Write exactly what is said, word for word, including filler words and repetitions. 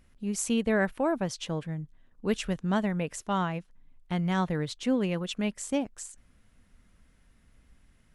You see, there are four of us children, which with mother makes five, and now there is Julia, which makes six.